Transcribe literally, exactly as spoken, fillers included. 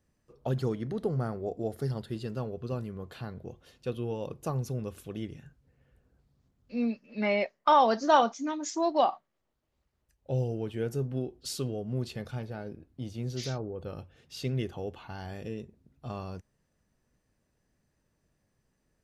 哦，有一部动漫我我非常推荐，但我不知道你有没有看过，叫做《葬送的芙莉莲》。嗯，没，哦，我知道，我听他们说过。哦，我觉得这部是我目前看下来已经是在我的心里头排呃